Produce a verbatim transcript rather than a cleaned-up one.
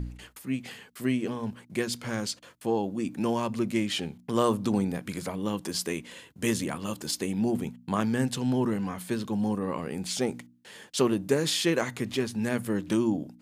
Free, free um guest pass for a week, no obligation. Love doing that because I love to stay busy. I love to stay moving. My mental motor and my physical motor are in sync. So the desk shit I could just never do.